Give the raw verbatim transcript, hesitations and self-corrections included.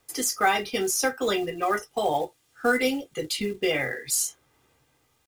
described him circling the North Pole, herding the two bears.